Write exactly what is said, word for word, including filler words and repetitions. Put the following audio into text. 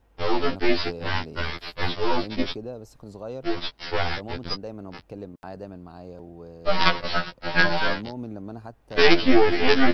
انا كنت يعني عندي كده بس كنت صغير. فمؤمن كان دايما هو بيتكلم معايا دايما معايا، وكان مؤمن لما انا حتى